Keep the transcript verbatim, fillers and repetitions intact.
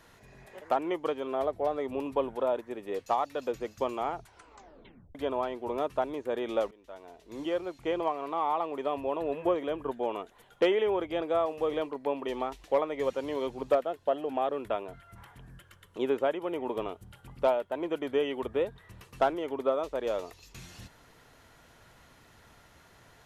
தண்ணி பிரச்சனைனால குழந்தைக்கு முன்பல் பூரா அரிச்சிருச்சு. டாக்டர்கிட்ட செக் பண்ணால் கேன் வாங்கி கொடுங்க, தண்ணி சரியில்லை அப்படின்ட்டாங்க. இங்கேருந்து கேன் வாங்கினோன்னா ஆலங்குடி தான் போகணும், ஒம்பது கிலோமீட்டர் போகணும். டெய்லியும் ஒரு கேனுக்காக ஒம்பது கிலோமீட்டர் போக முடியுமா? குழந்தைக்கு தண்ணி கொடுத்தா தான் பல்லு மாறுன்ட்டாங்க. இது சரி பண்ணி கொடுக்கணும். த தண்ணி தொட்டி தேக்கி கொடுத்து தண்ணியை கொடுத்தா தான் சரியாகும்.